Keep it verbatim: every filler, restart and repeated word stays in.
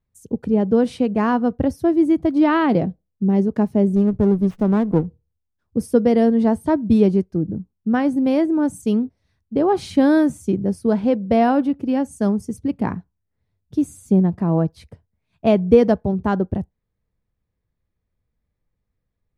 o criador chegava para sua visita diária, mas o cafezinho pelo visto amargou. O soberano já sabia de tudo, mas mesmo assim deu a chance da sua rebelde criação se explicar. Que cena caótica! É dedo apontado para